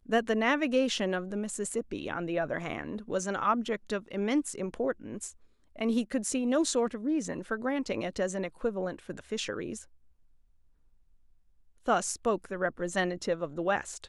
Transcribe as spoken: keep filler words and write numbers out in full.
That the navigation of the Mississippi, on the other hand, was an object of immense importance, and he could see no sort of reason for granting it as an equivalent for the fisheries. Thus spoke the representative of the West.